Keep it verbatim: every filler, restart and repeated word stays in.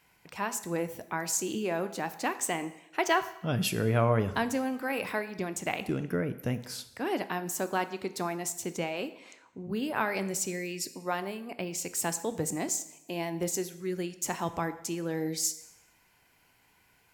podcast with our C E O, Jeff Jackson. Hi, Jeff. Hi, Sherry. How are you? I'm doing great. How are you doing today? Doing great. Thanks. Good. I'm so glad you could join us today. We are in the series Running a Successful Business, and this is really to help our dealers